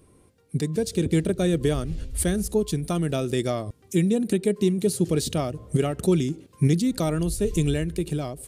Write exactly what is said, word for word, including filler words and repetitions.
दिग्गज क्रिकेटर का यह बयान फैंस को चिंता में डाल देगा। इंडियन क्रिकेट टीम के सुपरस्टार विराट कोहली निजी कारणों से इंग्लैंड के खिलाफ